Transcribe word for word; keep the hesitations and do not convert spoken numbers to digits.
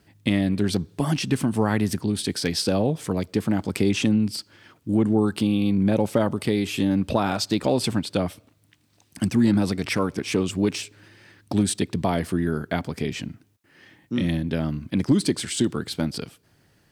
And there's a bunch of different varieties of glue sticks they sell for like different applications, woodworking, metal fabrication, plastic, all this different stuff. And three M has like a chart that shows which glue stick to buy for your application. Mm. And um, and the glue sticks are super expensive.